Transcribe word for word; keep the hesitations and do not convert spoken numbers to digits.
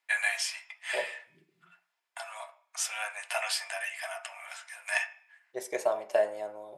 れないし、あのそれはね楽しんだらいいかなと思いますけどね。ゆうすけさんみたいにあの